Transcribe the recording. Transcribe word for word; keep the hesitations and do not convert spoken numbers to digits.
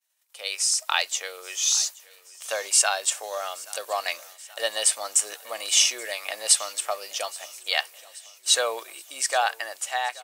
case I chose thirty sides for um, the running, and then this one's when he's shooting, and this one's probably jumping. Yeah. So he's got an attack